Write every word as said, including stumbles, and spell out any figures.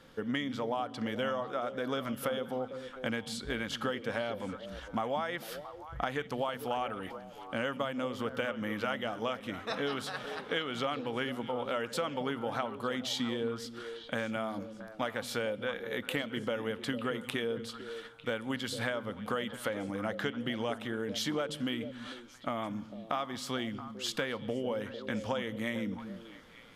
It means a lot to me. They're, uh, they live in Fayetteville, and it's, and it's great to have them. My wife, I hit the wife lottery, and everybody knows what that means. I got lucky. It was, it was unbelievable. Or it's unbelievable how great she is. And um, like I said, it can't be better. We have two great kids that we just have a great family, and I couldn't be luckier. And she lets me um, obviously stay a boy and play a game.